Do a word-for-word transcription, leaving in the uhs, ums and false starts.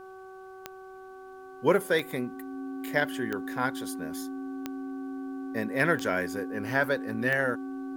What if they can capture your consciousness and energize it and have it in their